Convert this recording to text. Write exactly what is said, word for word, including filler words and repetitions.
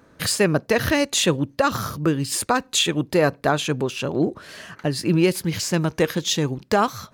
נכסי מתכת שרותח ברצפת שירותי התא שבו שרו. אז אם יש מכסה מתכת שרותח,